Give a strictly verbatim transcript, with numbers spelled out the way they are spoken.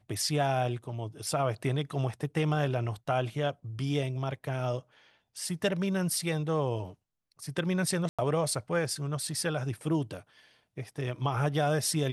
especial, como, sabes, tiene como este tema de la nostalgia bien marcado, sí terminan siendo, sí terminan siendo sabrosas, pues, uno sí se las disfruta, este, más allá de si el